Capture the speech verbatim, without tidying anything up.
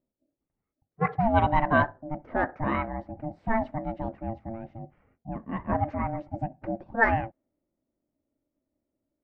Talk to me a little bit about the truck drivers and concerns for digital transformation. You know, are the drivers, is it compliant?